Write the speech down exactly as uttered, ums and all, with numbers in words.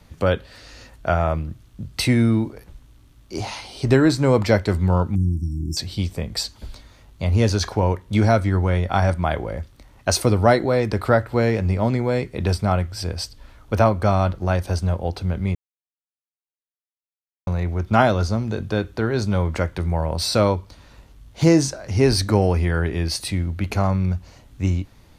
But um, to there is no objective movies, he thinks. And he has this quote, "You have your way, I have my way. As for the right way, the correct way, and the only way, it does not exist. Without God, life has no ultimate meaning." With nihilism, that, that there is no objective morals. So his his goal here is to become the